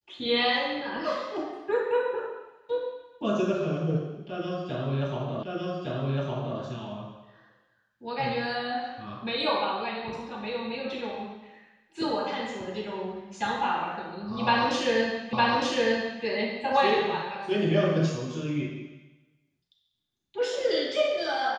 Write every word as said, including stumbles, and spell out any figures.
天哪！哇，真的很，大家都讲的我觉得好搞，大家都讲的我觉得好搞笑啊！我感觉啊，没有吧，我感觉我从小没有没有这种自我探索的这种想法吧，可能一般都啊是一般都啊，是对在外所以面玩吧，可能。所以你没有什么求知欲不是这个